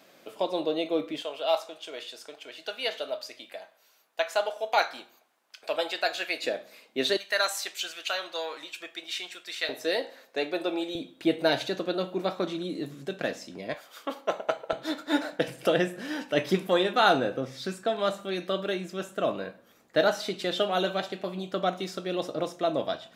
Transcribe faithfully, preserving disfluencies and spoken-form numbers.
że wchodzą do niego i piszą, że a skończyłeś się, skończyłeś i to wjeżdża na psychikę. Tak samo chłopaki. To będzie tak, że wiecie, jeżeli teraz się przyzwyczają do liczby pięćdziesiąt tysięcy, to jak będą mieli piętnaście, to będą kurwa chodzili w depresji, nie? To jest takie pojebane. To wszystko ma swoje dobre i złe strony. Teraz się cieszą, ale właśnie powinni to bardziej sobie rozplanować.